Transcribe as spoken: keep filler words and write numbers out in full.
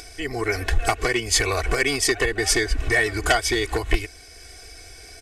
În primul rând, a părinților. Părinții trebuie să dea educație copiii.